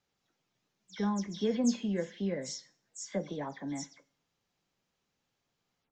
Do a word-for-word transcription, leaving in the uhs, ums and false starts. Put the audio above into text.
"Don't give in to your fears," said the alchemist.